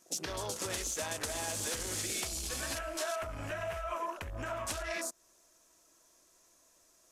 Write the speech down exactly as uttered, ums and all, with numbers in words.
There's no place I'd rather be. No, no, no, no place.